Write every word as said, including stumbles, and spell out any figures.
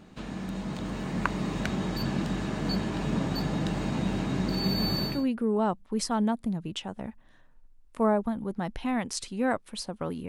After we grew up, we saw nothing of each other, for I went with my parents to Europe for several years.